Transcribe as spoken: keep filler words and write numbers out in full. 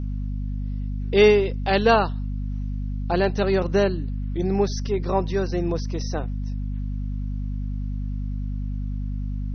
Et elle a à l'intérieur d'elle une mosquée grandiose et une mosquée sainte.